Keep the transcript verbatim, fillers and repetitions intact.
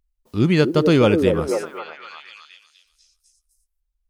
海だったと言われています。